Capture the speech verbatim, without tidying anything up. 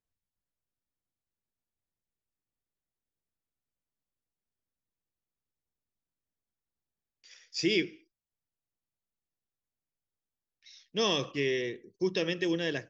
Sí, no, que justamente una de las